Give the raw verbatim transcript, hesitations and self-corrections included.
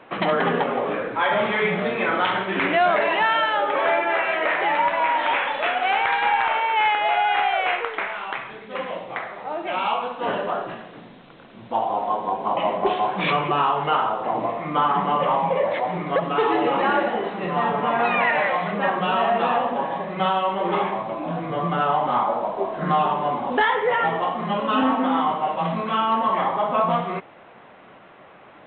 I don't hear you singing. I'm not going to do it. No, no.